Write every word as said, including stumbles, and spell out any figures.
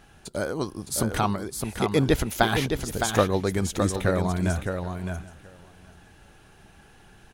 Uh, some uh, common, some common, in different fashions, in different fashions, struggled against struggled East Carolina. East Carolina.